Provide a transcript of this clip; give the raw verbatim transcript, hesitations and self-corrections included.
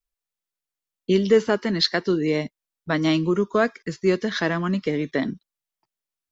Hil dezaten eskatu die, baina ingurukoak ez diote jaramonik egiten.